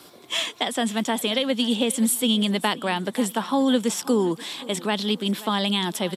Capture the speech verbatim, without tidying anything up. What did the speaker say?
That sounds fantastic. I don't know whether you hear some singing in the background because the whole of the school has gradually been filing out over